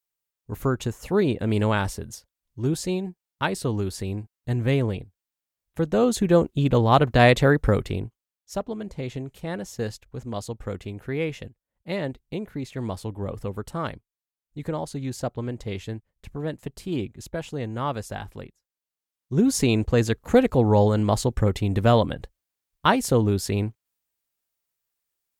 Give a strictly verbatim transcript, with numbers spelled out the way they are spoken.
refer to three amino acids, leucine, isoleucine, and valine. For those who don't eat a lot of dietary protein, supplementation can assist with muscle protein creation and increase your muscle growth over time. You can also use supplementation to prevent fatigue, especially in novice athletes. Leucine plays a critical role in muscle protein development. Isoleucine